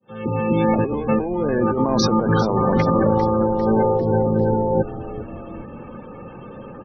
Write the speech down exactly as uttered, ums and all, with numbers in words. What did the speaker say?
Et demain on s'attaquera au